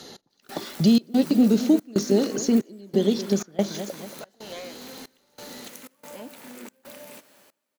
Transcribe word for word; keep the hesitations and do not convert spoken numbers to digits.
Die nötigen Befugnisse sind in dem Bericht des Rechts